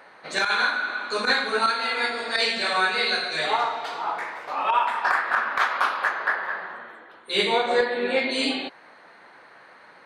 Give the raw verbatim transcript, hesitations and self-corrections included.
जाना तुम्हें बुलाने में तो कई जमाने लग गए। एक और सेटिंग ये की